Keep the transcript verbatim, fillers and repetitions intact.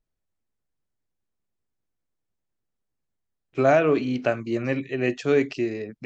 Claro, y también el, el hecho de que,